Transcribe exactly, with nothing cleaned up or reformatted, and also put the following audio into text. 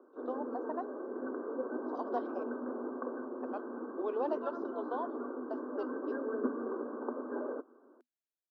صوتهم مثلًا في أفضل حال، تمام، والولد نفس النظام بس ال